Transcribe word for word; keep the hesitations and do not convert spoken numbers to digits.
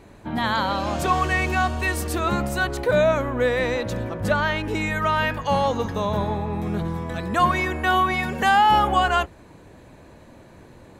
Now, toning up this took such courage. I'm dying here, I'm all alone. I know you know you know what I'm